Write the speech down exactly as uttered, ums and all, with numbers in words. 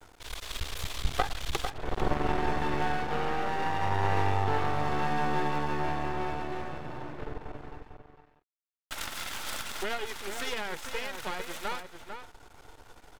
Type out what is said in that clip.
Well, you can see our standpipe is not